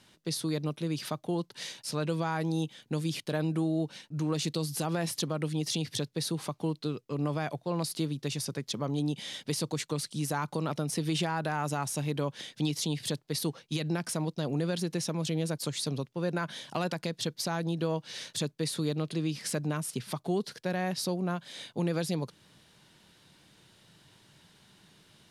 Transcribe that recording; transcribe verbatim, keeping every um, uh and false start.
popisu jednotlivých fakult, sledování nových trendů, důležitost zavést třeba do vnitřních předpisů fakult nové okolnosti. Víte, že se teď třeba mění vysokoškolský zákon a ten si vyžádá zásahy do vnitřních předpisů jednak samotné univerzity samozřejmě, za což jsem zodpovědná, ale také přepsání do předpisů jednotlivých sedmnácti fakult, které jsou na univerzitě.